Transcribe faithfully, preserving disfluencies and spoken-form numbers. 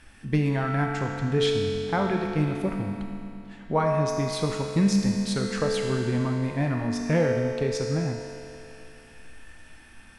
Being our natural condition, how did it gain a foothold? Why has the social instinct so trustworthy among the animals erred in the case of man?